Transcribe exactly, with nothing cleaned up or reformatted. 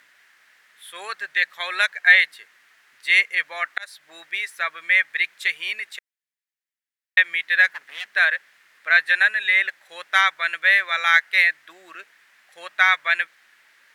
शोध देखौलक अछि जे Abbott's booby सभमे वृक्षहीन छह मीटरक भीतर प्रजनन लेल खोता बनबयवलाकेँ दूर खोता बन